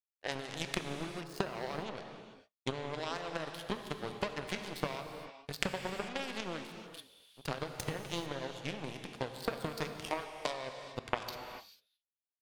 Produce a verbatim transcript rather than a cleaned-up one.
and you can really sell on eBay. You don't rely on that exclusively, but Infusionsoft has come up with an amazing resource entitled ten emails you need to close sales. So it's a part of the process.